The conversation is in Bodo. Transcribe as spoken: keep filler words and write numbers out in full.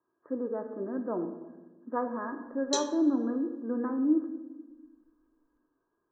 सोलिगासिनो दं, जायहा थोजासे नङै लुनायनि